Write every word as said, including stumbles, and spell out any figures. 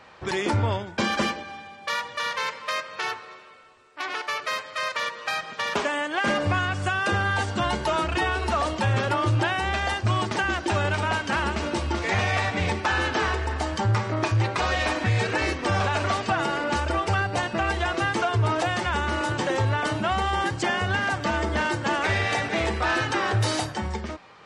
Primo, te la pasas cotorreando, pero me gusta tu hermana, que mi pana, estoy en mi ritmo. La rumba, la rumba te está llamando morena, de la noche a la mañana, que mi pana.